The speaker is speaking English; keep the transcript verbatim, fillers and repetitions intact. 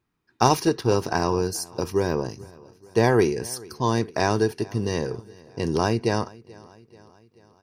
After twelve hours of rowing, Darius climbed out of the canoe and lay down